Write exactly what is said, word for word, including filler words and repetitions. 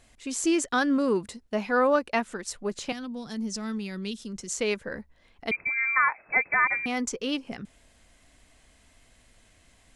She sees unmoved the heroic efforts which Hannibal and his army are making to save her, and to aid him.